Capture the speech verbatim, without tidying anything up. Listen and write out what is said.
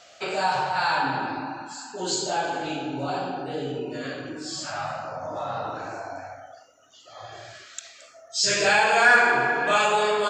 Pernikahan Ustaz Ridwan dengan Sawah. Sekarang bagaimana